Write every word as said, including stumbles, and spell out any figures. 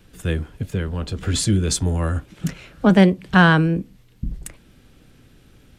if they if they want to pursue this more. Well, then um,